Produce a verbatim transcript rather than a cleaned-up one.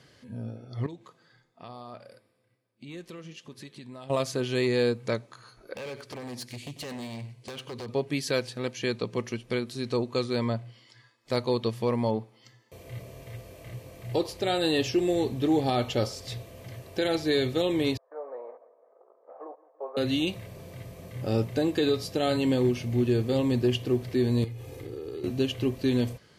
hluk a je trošičku cítiť na hlase, že je tak elektronicky chytený, ťažko to popísať, lepšie je to počuť, preto si to ukazujeme takouto formou. Odstránenie šumu, druhá časť. Teraz je veľmi silný hluk v pozadí. Ten, keď odstránime, už bude veľmi deštruktívny, deštruktívne